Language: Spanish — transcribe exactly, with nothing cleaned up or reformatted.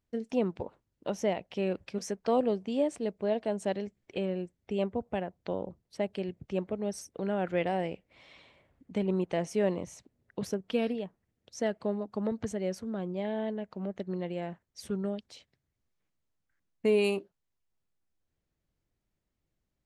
El tiempo. O sea, que, que usted todos los días le puede alcanzar el, el tiempo para todo. O sea, que el tiempo no es una barrera de, de limitaciones. ¿Usted qué haría? O sea, ¿cómo, cómo empezaría su mañana? ¿Cómo terminaría su noche? Sí,